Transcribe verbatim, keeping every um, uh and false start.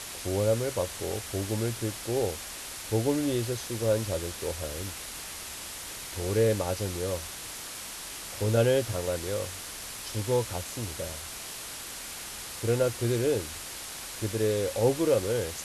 구원함을 받고 복음을 듣고 복음을 위해서 수고한 자들 또한 돌에 맞으며 고난을 당하며 죽어갔습니다. 그러나 그들은 그들의 억울함을